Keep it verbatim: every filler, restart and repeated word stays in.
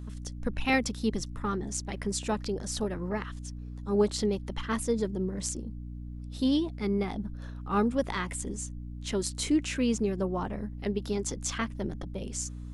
prepared to keep his promise by constructing a sort of raft on which to make the passage of the Mersey. He and Neb, armed with axes, chose two trees near the water and began to attack them at the base.